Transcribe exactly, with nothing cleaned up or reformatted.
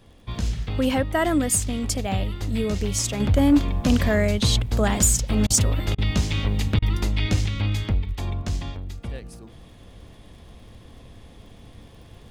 We hope that in listening today, you will be strengthened, encouraged, blessed, and restored.